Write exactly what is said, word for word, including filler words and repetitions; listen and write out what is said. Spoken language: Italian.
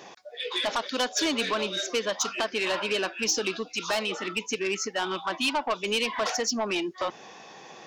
La fatturazione dei buoni di spesa accettati relativi all'acquisto di tutti i beni e i servizi previsti dalla normativa può avvenire in qualsiasi momento.